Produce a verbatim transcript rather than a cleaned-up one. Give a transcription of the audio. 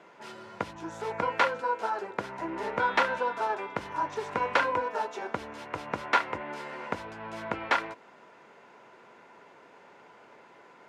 Just so confused about it, and in my blues about it, I just can't do without you.